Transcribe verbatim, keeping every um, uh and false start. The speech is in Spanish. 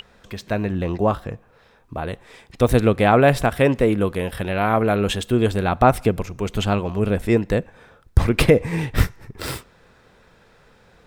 que está en el lenguaje, ¿vale? Entonces lo que habla esta gente y lo que en general hablan los estudios de la paz, que por supuesto es algo muy reciente, porque